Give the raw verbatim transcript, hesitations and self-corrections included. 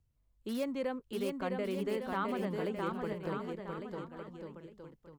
இயந்திரம் இதைக் கண்டறிந்து தாமதங்களை ஏற்படுத்தும்.